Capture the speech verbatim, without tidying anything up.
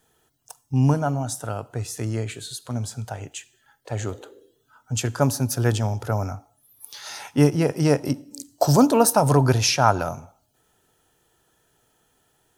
mâna noastră peste ei și să spunem, sunt aici, te ajut. Încercăm să înțelegem împreună. E, e, e, cuvântul ăsta vreo greșeală